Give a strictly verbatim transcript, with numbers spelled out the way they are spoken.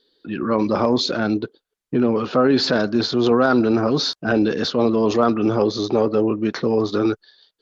around the house, and you know, it's very sad. This was a Ramsden house, and it's one of those Ramsden houses now that will be closed, and